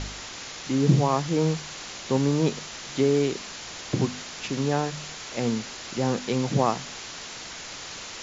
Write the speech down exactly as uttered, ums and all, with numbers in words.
Li Hua Heng, Dominic J Puthucheary, and Liang Eng Hwa.